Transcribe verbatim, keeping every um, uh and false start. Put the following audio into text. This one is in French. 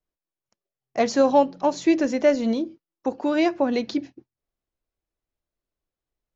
Elle se rend ensuite aux États-Unis pour courir pour l'équipe.